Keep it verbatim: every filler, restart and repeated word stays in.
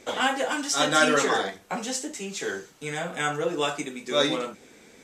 I, I'm just a uh, teacher. Am I. I'm just a teacher, you know, and I'm really lucky to be doing well, you, what I'm